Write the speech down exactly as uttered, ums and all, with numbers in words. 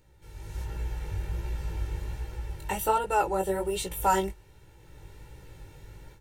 I thought about whether we should find